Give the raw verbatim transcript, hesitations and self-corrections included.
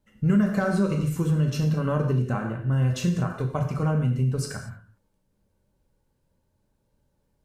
Non a caso è diffuso nel centro-nord dell'Italia, ma è accentrato particolarmente in Toscana.